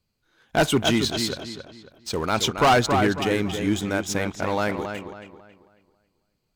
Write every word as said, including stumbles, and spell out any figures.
That's what That's Jesus what said. said. So we're not so surprised, we're not surprised to hear James, James using that same kind of language. language.